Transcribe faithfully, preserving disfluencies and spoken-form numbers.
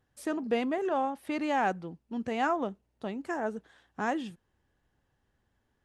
Sendo bem melhor. Feriado, não tem aula? Tô em casa. Às